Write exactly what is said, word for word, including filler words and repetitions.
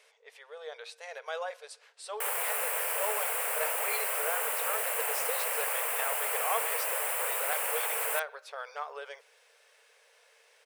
if you really understand it. My life is so dependent on knowing that I'm waiting for that return, that the decisions I make now make it obvious to everybody that I'm waiting for that return, not living